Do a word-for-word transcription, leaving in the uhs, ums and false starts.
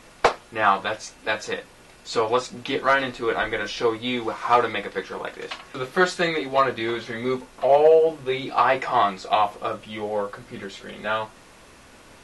Now that's that's it. So let's get right into it. I'm going to show you how to make a picture like this. So the first thing that you want to do is remove all the icons off of your computer screen. Now